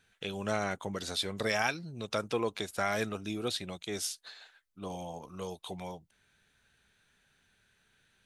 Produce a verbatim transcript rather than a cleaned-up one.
en una conversación real, no tanto lo que está en los libros, sino que es lo, lo como